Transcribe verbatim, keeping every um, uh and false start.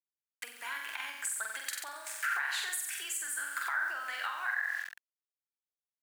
They bag eggs like the twelve precious pieces of cargo they are.